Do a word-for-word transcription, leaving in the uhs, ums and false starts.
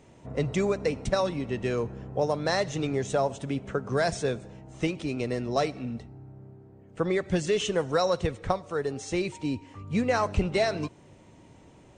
and do what they tell you to do while imagining yourselves to be progressive, thinking, and enlightened. From your position of relative comfort and safety, you now condemn the